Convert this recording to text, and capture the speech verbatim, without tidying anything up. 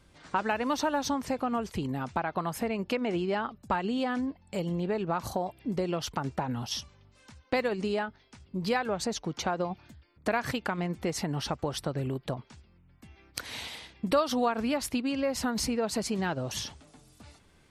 Hablaremos a las once con Olcina para conocer en qué medida palían el nivel bajo de los pantanos. Pero el día, ya lo has escuchado, trágicamente se nos ha puesto de luto. Dos guardias civiles han sido asesinados.